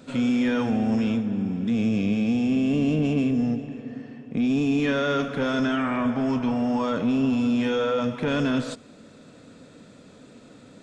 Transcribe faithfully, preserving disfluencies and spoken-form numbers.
يوم الدين إياك نعبد وإياك نستعين